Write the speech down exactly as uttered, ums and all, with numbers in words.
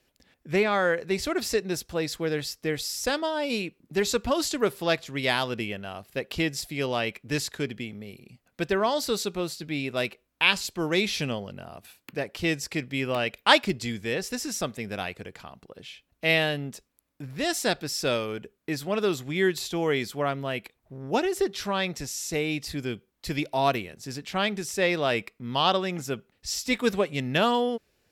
they are, they sort of sit in this place where there's, they're semi, they're supposed to reflect reality enough that kids feel like this could be me, but they're also supposed to be like aspirational enough that kids could be like, I could do this. This is something that I could accomplish. And this episode is one of those weird stories where I'm like, what is it trying to say to the to the audience? Is it trying to say like modeling's a stick with what you know?